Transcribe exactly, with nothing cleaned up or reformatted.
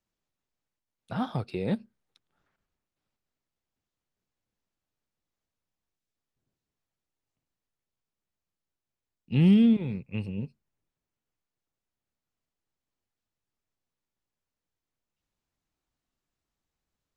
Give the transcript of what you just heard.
Ah, okay. Mm, mhm.